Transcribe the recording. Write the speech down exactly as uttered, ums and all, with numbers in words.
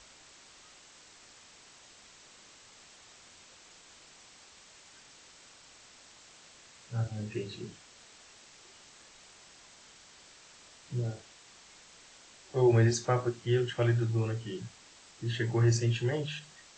慢慢变形。Oh, mas esse papo aqui, eu te falei do dono aqui, ele chegou recentemente.